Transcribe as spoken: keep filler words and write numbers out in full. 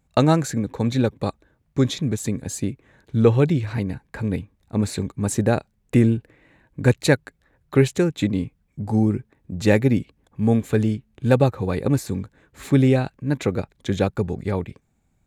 ꯑꯉꯥꯡꯁꯤꯡꯅ ꯈꯣꯝꯖꯤꯜꯂꯛꯄ ꯄꯨꯟꯁꯤꯟꯕꯁꯤꯡ ꯑꯁꯤ ꯂꯣꯍꯔꯤ ꯍꯥꯏꯅ ꯈꯪꯅꯩ ꯑꯃꯁꯨꯡ ꯃꯁꯤꯗ ꯇꯤꯜ, ꯒꯆꯆꯛ, ꯀ꯭ꯔꯤꯁꯇꯦꯜ ꯆꯤꯅꯤ, ꯒꯨꯔ, ꯖꯦꯒꯔꯤ, ꯃꯨꯡꯐꯂꯤ, ꯂꯩꯕꯥꯛꯍꯋꯥꯏ ꯑꯃꯁꯨꯡ ꯐꯨꯂꯤꯌꯥ ꯅꯠꯇ꯭ꯔꯒ ꯆꯨꯖꯥꯛ ꯀꯕꯣꯛ ꯌꯥꯎꯔꯤ꯫